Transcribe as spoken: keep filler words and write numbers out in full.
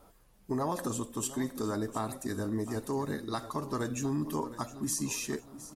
Una volta sottoscritto dalle parti e dal mediatore, l'accordo raggiunto acquisisce